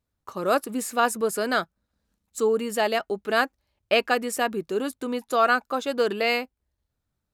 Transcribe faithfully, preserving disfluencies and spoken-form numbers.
खरोच विस्वास बसना, चोरी जाल्या उपरांत एका दिसा भितरूच तुमी चोरांक कशे धरले?